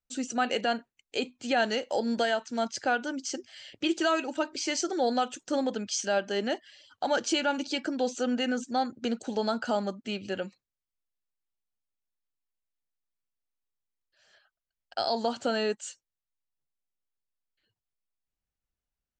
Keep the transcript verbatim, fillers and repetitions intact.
suistimal eden etti yani. Onu da hayatımdan çıkardığım için. Bir iki daha öyle ufak bir şey yaşadım da onlar çok tanımadığım kişilerdi hani. Ama çevremdeki yakın dostlarım da en azından beni kullanan kalmadı diyebilirim. Allah'tan evet.